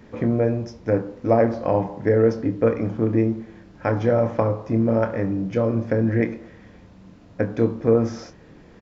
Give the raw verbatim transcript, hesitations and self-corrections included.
documents the lives of various people, including Hajjah Fatimah and John Frederick Adolphus